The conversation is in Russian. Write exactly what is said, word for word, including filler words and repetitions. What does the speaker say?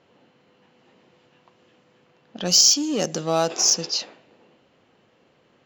россия двадцать